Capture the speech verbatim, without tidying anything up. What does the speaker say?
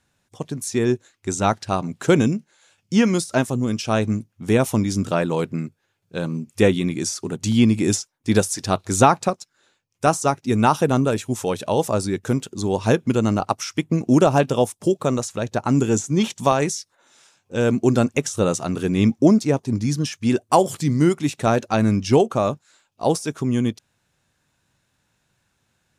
potenziell gesagt haben können. Ihr müsst einfach nur entscheiden, wer von diesen drei Leuten ähm, derjenige ist oder diejenige ist, die das Zitat gesagt hat. Das sagt ihr nacheinander, ich rufe euch auf, also ihr könnt so halb miteinander abspicken oder halt darauf pokern, dass vielleicht der andere es nicht weiß ähm, und dann extra das andere nehmen. Und ihr habt in diesem Spiel auch die Möglichkeit, einen Joker aus der Community